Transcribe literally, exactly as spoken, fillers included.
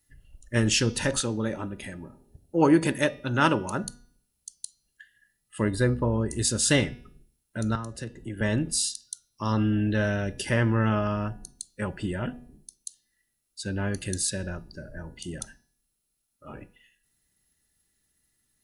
and show text overlay on the camera. Or you can add another one. For example, it's the same. And now take events on the camera L P R. So now you can set up the L P R. Right.